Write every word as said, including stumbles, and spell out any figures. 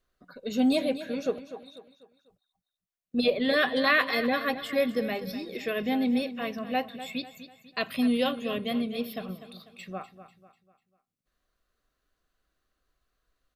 Je n'irai plus, je mais là, là, à l'heure actuelle de ma vie, j'aurais bien aimé, par exemple, là, tout de suite, après New York, j'aurais bien aimé faire Londres, tu vois.